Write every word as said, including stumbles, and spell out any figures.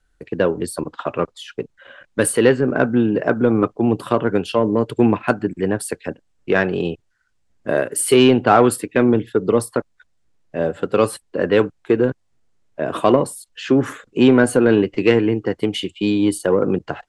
كده ولسه ما اتخرجتش كده. بس لازم قبل قبل ما تكون متخرج ان شاء الله تكون محدد لنفسك هدف. يعني ايه؟ آه سي انت عاوز تكمل في دراستك، آه في دراسة آداب كده، آه خلاص شوف ايه مثلا الاتجاه اللي انت هتمشي فيه، سواء من تحت